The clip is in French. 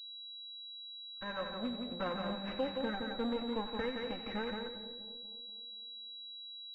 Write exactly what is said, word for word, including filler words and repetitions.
Alors oui, bah, je pense que le premier conseil, c'est que